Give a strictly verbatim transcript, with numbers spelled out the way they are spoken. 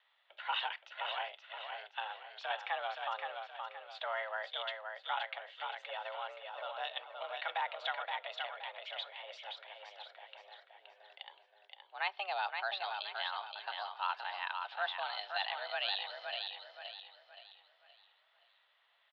product in a way. Um, so it's kind of a fun, kind of a fun story where each product kind of feeds the other one a little bit, and when we come back and start working, I start working, I start working, I start working, I start working. When I think about personal email, a couple of thoughts I have. The first one is that everybody, everybody, everybody.